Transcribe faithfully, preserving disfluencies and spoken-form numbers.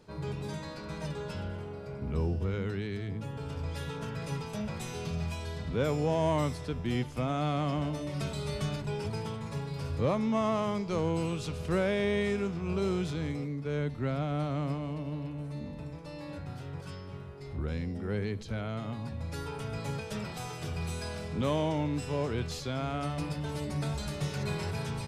Nowhere is there warmth to be found among those afraid of losing their ground. Rain-gray town, known for its sound,